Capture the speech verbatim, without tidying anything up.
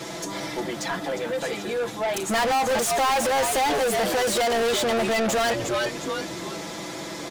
will be tackling and facing. Now, described herself as the first generation immigrant joined